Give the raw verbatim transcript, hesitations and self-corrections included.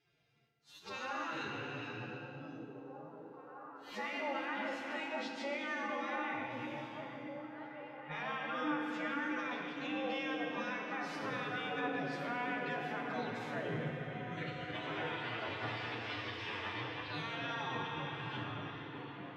Stop it! Say the nice things to your wife. And I know if you're like Indian Pakistani, that it's very difficult for you.